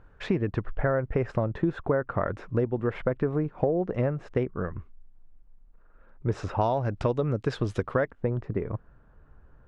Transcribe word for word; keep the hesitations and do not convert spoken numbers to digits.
Proceeded to prepare and paste on two square cards, labeled respectively Hold and Stateroom. Missus Hall had told them that this was the correct thing to do.